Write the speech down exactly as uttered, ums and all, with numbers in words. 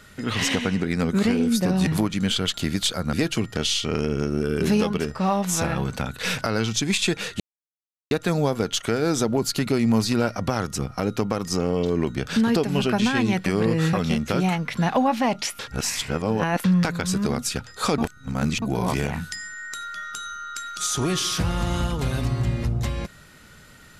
Grochowska, pani Brejnok w studiu, Włodzimierz Raszkiewicz, a na wieczór też e, dobry cały, tak. Ale rzeczywiście ja tę ławeczkę Zabłockiego i Mozilla a bardzo, ale to bardzo lubię. No, no to i to może wykonanie to były tak? piękne. O ławeczce. Strzelała mm-hmm. taka sytuacja. Chodź w głowie. Słyszałem